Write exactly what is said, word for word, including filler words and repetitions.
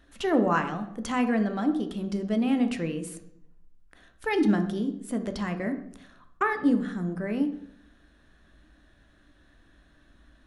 After a while, the tiger and the monkey came to the banana trees. "Friend monkey," said the tiger, "aren't you hungry?"